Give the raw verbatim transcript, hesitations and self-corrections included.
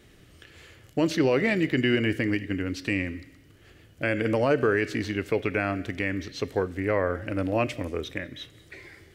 Once you log in, you can do anything that you can do in Steam. And in the library, it's easy to filter down to games that support V R and then launch one of those games.